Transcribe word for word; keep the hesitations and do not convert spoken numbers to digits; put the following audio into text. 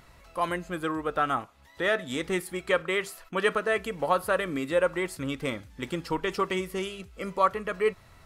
Comments में ज़रूर बताना। तो यार ये थे इस वीक के अपडेट्स। मुझे पता है कि बहुत सारे मेजर अपडेट्स नहीं थे, लेकिन छोटे छोटे ही सही इंपॉर्टेंट अपडेट